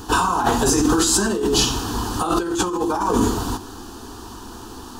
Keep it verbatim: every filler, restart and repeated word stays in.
pie as a percentage of their total value.